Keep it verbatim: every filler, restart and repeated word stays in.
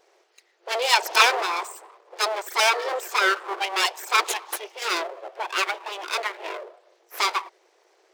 When he has done this, then the Son himself will be made subject to him who put everything under him, so that